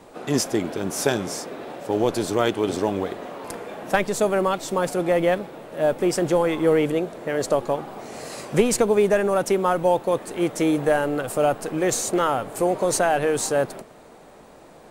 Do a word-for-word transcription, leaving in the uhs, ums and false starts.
instinct and sense for what is right, what is wrong way. Thank you so very much, Maestro Gergiev. Uh, please enjoy your evening here in Stockholm. Vi ska gå vidare några timmar bakåt i tiden för att lyssna från Konserthuset.